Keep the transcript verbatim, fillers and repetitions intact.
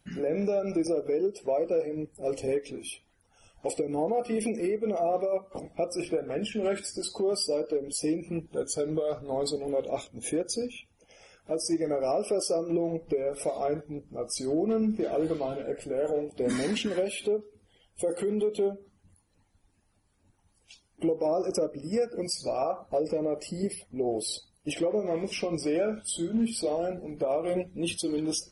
Ländern dieser Welt weiterhin alltäglich. Auf der normativen Ebene aber hat sich der Menschenrechtsdiskurs seit dem zehnten Dezember neunzehnhundertachtundvierzig, als die Generalversammlung der Vereinten Nationen die Allgemeine Erklärung der Menschenrechte verkündete, global etabliert, und zwar alternativlos. Ich glaube, man muss schon sehr zynisch sein, um darin nicht zumindest